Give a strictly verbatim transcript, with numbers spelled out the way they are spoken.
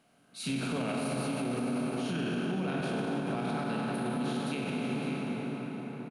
西克尔斯基宫是波兰首都华沙的一座历史建筑。